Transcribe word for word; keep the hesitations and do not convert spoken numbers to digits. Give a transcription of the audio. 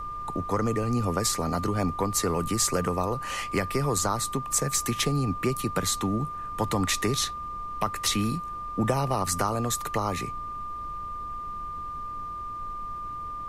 U kormidelního vesla na druhém konci lodi sledoval, jak jeho zástupce vstyčením pěti prstů, potom čtyř, pak tří, udává vzdálenost k pláži.